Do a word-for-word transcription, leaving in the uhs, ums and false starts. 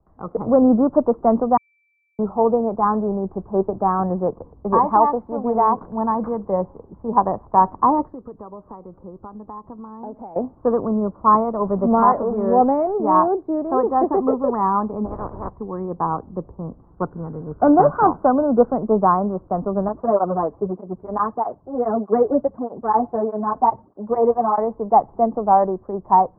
Okay. When you do put the stencil down, are you holding it down? Do you need to tape it down? Is it, does it help if you do that? When I did this, see how that stuck? I actually put double-sided tape on the back of mine. Okay. So that when you apply it over the Smart top of your... woman, yeah, you, Judy. So it doesn't move around, and you don't have to worry about the paint slipping underneath. And they have so many different designs of stencils, and that's what I love about it, too, because if you're not that, you know, great with the paintbrush, or you're not that great of an artist, you've got stencils already pre-cut,